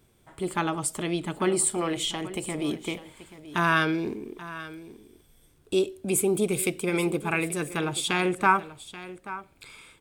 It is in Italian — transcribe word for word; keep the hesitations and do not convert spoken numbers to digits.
applica alla vostra vita, quali sono le scelte che avete, um, um, e vi sentite effettivamente paralizzati dalla scelta,